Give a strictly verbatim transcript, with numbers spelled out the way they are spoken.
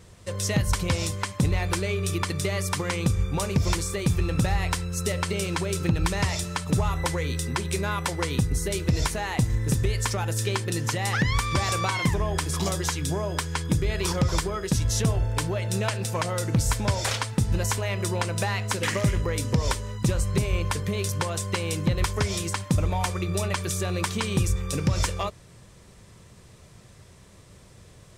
Chess king, and now the lady get the desk bring money from the safe in the back. Stepped in, waving the Mac. Cooperate, and we can operate and save an attack. This bitch try to escape in the jack. Ratted by the throat, this murder she wrote. You barely heard a word as she choked. It wasn't nothing for her to be smoked. Then I slammed her on the back till the vertebrae broke. Just then, the pigs bust in, yelling freeze. But I'm already wanted for selling keys and a bunch of other